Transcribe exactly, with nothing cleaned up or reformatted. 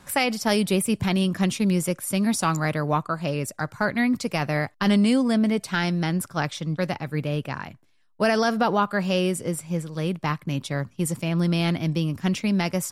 Excited to tell you JCPenney and country music singer-songwriter Walker Hayes are partnering together on a new limited-time men's collection for the everyday guy. What I love about Walker Hayes is his laid-back nature. He's a family man, and being a country megastar